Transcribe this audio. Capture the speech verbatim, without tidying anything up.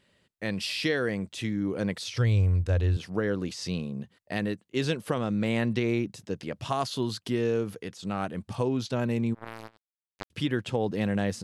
and sharing to an extreme that is rarely seen. And it isn't from a mandate that the apostles give. It's not imposed on anyone. Peter told Ananias